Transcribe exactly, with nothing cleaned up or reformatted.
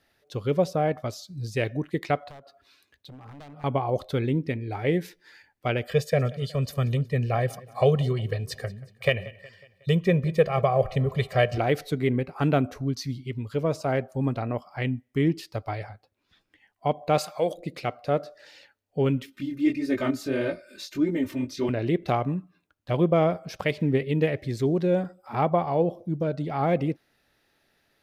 zur Riverside, was sehr gut geklappt hat. Zum anderen aber auch zur LinkedIn Live, weil der Christian und ich uns von LinkedIn Live Audio-Events können, kennen. LinkedIn bietet aber auch die Möglichkeit, live zu gehen mit anderen Tools wie eben Riverside, wo man dann noch ein Bild dabei hat. Ob das auch geklappt hat und wie wir diese ganze Streaming-Funktion erlebt haben, darüber sprechen wir in der Episode, aber auch über die A R D